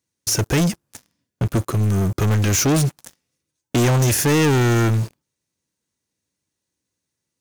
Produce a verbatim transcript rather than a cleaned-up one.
ça paye, un peu comme euh, pas mal de choses. Et en effet, euh,